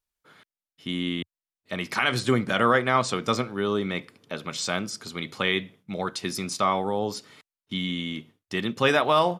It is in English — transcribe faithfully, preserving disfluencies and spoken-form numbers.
He and he kind of is doing better right now, so it doesn't really make as much sense because when he played more Tizian style roles, he didn't play that well.